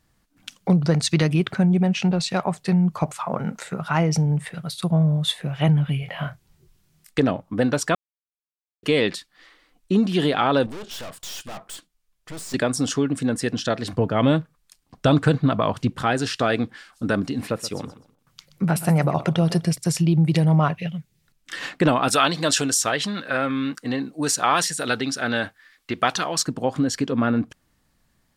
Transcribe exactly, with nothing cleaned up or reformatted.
Und wenn es wieder geht, können die Menschen das ja auf den Kopf hauen. Für Reisen, für Restaurants, für Rennräder. Genau. Wenn das ganze Geld in die reale Wirtschaft schwappt, plus die ganzen schuldenfinanzierten staatlichen Programme, dann könnten aber auch die Preise steigen und damit die Inflation. Was dann ja aber auch bedeutet, dass das Leben wieder normal wäre. Genau, also eigentlich ein ganz schönes Zeichen. In den U S A ist jetzt allerdings eine Debatte ausgebrochen. Es geht um einen